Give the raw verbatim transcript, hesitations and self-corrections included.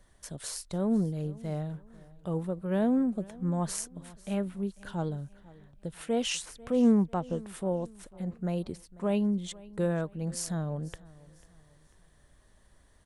of stone lay there, overgrown with moss of every color. The fresh spring bubbled forth and made a strange gurgling sound.